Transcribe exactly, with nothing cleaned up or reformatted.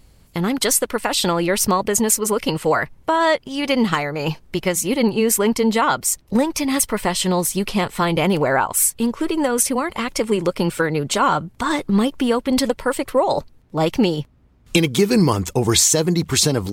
And I'm just the professional your small business was looking for. But you didn't hire me because you didn't use LinkedIn Jobs. LinkedIn has professionals you can't find anywhere else, including those who aren't actively looking for a new job, but might be open to the perfect role, like me. In a given month, over seventy percent of